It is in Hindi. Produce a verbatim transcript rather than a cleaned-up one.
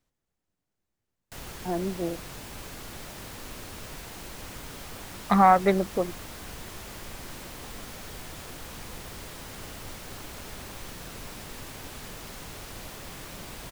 हाँ जी। हाँ बिल्कुल।